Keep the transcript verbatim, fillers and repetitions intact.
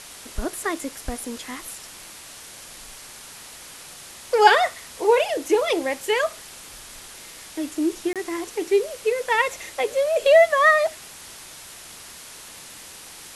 Both sides express interest. What? What are you doing, Ritsu? I didn't hear that. I didn't hear that. I didn't hear that.